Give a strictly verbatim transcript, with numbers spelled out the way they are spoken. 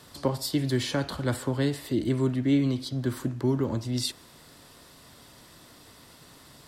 Sportif de Châtres-la-Forêt fait évoluer une équipe de football en division.